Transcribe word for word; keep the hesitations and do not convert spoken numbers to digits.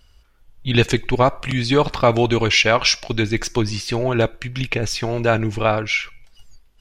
Il effectuera plusieurs travaux de recherche pour des expositions et la publication d'un ouvrage.